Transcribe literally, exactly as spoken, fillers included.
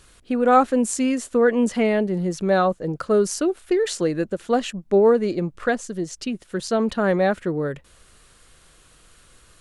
He would often seize Thornton's hand in his mouth and close so fiercely that the flesh bore the impress of his teeth for some time afterward.